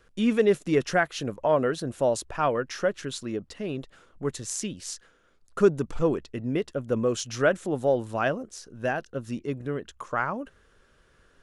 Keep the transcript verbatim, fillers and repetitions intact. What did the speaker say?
even if the attraction of honors and false power treacherously obtained were to cease. Could the poet admit of the most dreadful of all violence, that of the ignorant crowd?